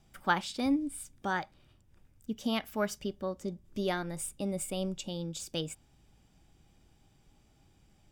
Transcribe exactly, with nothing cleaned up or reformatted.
questions, but you can't force people to be on this in the same change space.